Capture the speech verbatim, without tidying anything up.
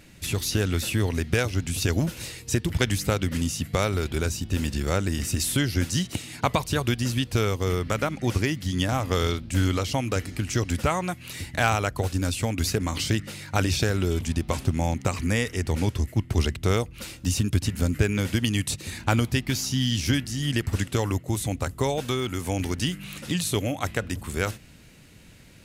Sur ciel sur les berges du Cérou, c'est tout près du stade municipal de la cité médiévale et c'est ce jeudi à partir de dix-huit heures. Euh, Madame Audrey Guignard euh, de la Chambre d'agriculture du Tarn à la coordination de ces marchés à l'échelle du département tarnais est dans notre coup de projecteur d'ici une petite vingtaine de minutes. À noter que si jeudi les producteurs locaux sont à Cordes, le vendredi ils seront à Cap Découverte.